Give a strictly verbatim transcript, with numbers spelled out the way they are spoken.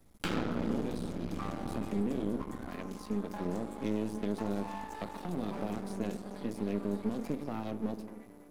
This, something new I haven't seen before is there's a, a call-out box that is labeled multi-cloud, multi